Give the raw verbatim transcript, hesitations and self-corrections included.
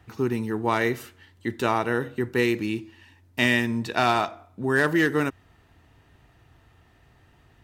including your wife, your daughter, your baby, and uh, wherever you're going to